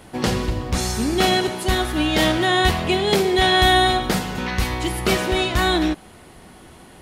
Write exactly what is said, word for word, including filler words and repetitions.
He never tells me I'm not good enough, just gives me